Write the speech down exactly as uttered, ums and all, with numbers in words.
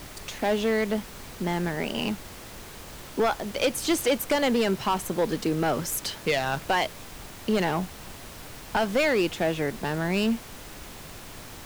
Treasured memory. Well, it's just, it's going to be impossible to do most. Yeah. But, you know, a very treasured memory.